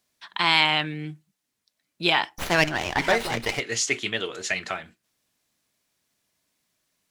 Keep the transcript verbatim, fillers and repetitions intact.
Um, yeah. So anyway, I both like... need to hit the sticky middle at the same time.